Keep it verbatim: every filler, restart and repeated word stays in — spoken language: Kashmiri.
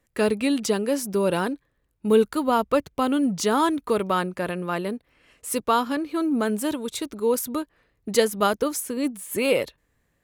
کرگل جنگس دوران ملکہٕ باپت پنن جان قربان کرن والین سپاہن ہنٛد منظر وٕچھتھ گوس بہٕ جذباتو سۭتۍ زیر۔